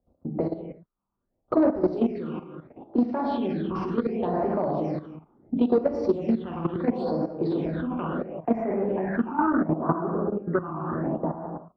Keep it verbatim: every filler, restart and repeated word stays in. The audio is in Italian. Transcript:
come per esempio il facile scoprire di tante cose, di potersi vincere lo stesso e soprattutto essere al sicuro nell'ambito della vita.